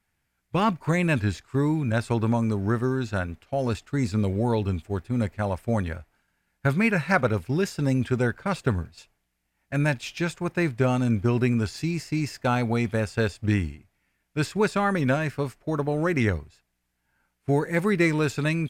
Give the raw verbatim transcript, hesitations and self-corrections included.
Bob Crane and his crew, nestled among the rivers and tallest trees in the world in Fortuna, California, have made a habit of listening to their customers. And that's just what they've done in building the C C Skywave S S B, the Swiss Army knife of portable radios. For everyday listening